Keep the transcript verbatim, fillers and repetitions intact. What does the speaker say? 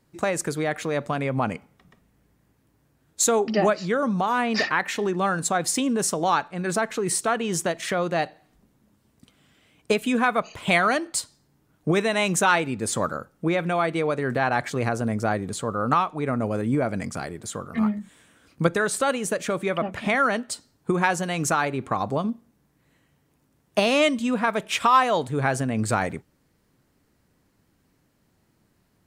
place because we actually have plenty of money. So yes. what your mind actually learns, so I've seen this a lot, and there's actually studies that show that if you have a parent with an anxiety disorder, we have no idea whether your dad actually has an anxiety disorder or not. We don't know whether you have an anxiety disorder or mm-hmm. not. But there are studies that show if you have a okay. parent who has an anxiety problem and you have a child who has an anxiety